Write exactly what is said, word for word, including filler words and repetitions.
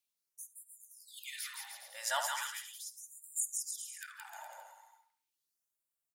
Les infos.